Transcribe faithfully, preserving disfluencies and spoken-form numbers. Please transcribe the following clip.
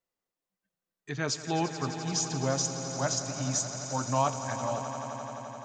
It has flowed from east to west, west to east, or not at all.